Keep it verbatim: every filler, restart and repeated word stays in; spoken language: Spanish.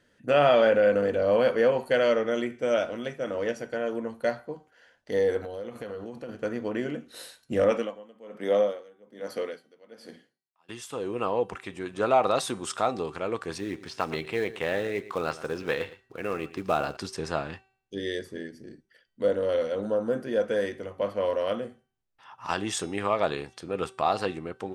No, bueno, bueno, mira, voy a, voy a buscar ahora una lista, una lista no, voy a sacar algunos cascos que, de modelos que me gustan, que están disponibles, y ahora te los mando por el privado a ver qué opinas sobre eso, ¿te parece? Ah, listo, de una, oh, porque yo ya la verdad estoy buscando, claro que sí, pues también que me quede con las tres b. Bueno, bonito y barato, usted sabe. Sí, sí, sí. Bueno, en un momento ya te, te los paso ahora, ¿vale? Ah, listo, mijo, hágale. Entonces me los pasa y yo me pongo